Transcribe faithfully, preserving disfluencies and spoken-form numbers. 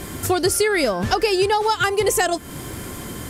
for the cereal. Okay, you know what? I'm gonna settle.